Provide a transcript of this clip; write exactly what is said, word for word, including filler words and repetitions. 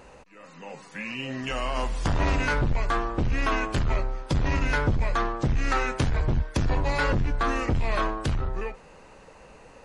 Novinha,